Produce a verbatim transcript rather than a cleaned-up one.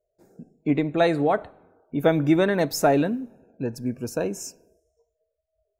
it implies what? If I am given an epsilon, let us be precise,